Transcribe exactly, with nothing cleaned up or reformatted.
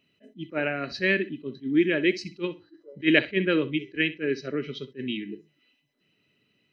y para hacer y contribuir al éxito de la Agenda dos mil treinta de Desarrollo Sostenible.